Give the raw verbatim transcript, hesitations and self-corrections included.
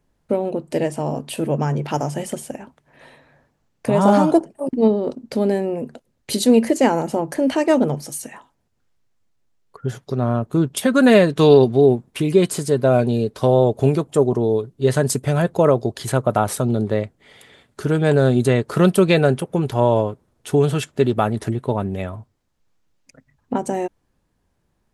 그런 곳들에서 주로 많이 받아서 했었어요. 그래서 아, 한국 정부 돈은 비중이 크지 않아서 큰 타격은 없었어요. 그러셨구나. 그, 최근에도 뭐, 빌 게이츠 재단이 더 공격적으로 예산 집행할 거라고 기사가 났었는데, 그러면은 이제 그런 쪽에는 조금 더 좋은 소식들이 많이 들릴 것 같네요. 맞아요.